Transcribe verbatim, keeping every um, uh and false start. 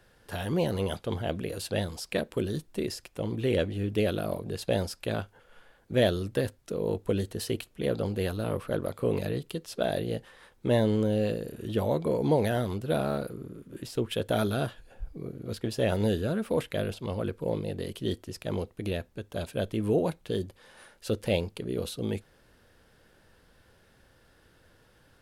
Det här är meningen att de här blev svenska politiskt. De blev ju delar av det svenska väldet och på lite sikt blev de delar av själva kungariket Sverige. Men jag och många andra, i stort sett alla, vad ska vi säga, nyare forskare som har hållit på med det, är kritiska mot begreppet, därför att i vår tid så tänker vi oss så mycket.